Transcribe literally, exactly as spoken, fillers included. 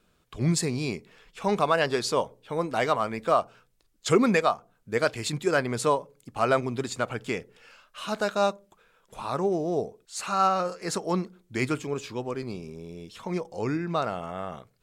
동생이 형 가만히 앉아있어. 형은 나이가 많으니까 젊은 내가 내가 대신 뛰어다니면서 이 반란군들을 진압할게 하다가 과로 사에서 온 뇌졸중으로 죽어버리니 형이 얼마나